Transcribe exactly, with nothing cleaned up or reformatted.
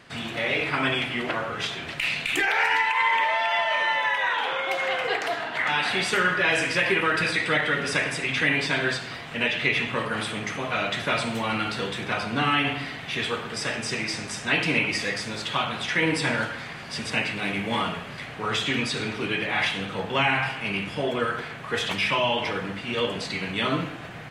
B A, how many of you are her students? Yeah! Uh, she served as Executive Artistic Director of the Second City Training Centers and Education Programs from uh, two thousand one until two thousand nine. She has worked with the Second City since nineteen eighty-six and has taught in its training center since nineteen ninety-one, where her students have included Ashley Nicole Black, Amy Poehler, Kristen Shaw, Jordan Peele, and Stephen Young.